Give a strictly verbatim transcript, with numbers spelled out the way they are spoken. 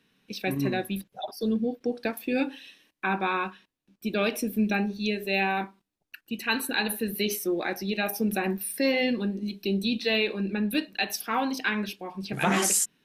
Ich weiß, mhm. Tel Aviv ist auch so eine Hochburg dafür, aber die Leute sind dann hier sehr, die tanzen alle für sich so, also jeder ist so in seinem Film und liebt den D J und man wird als Frau nicht angesprochen. Ich habe einmal